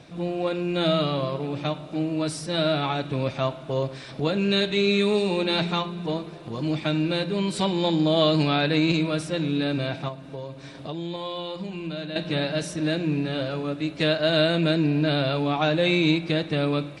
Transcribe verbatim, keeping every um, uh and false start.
والنار حق والساعة حق والنبيون حق ومحمد صلى الله عليه وسلم حق. اللهم لك أسلمنا وبك آمنا وعليك توكلنا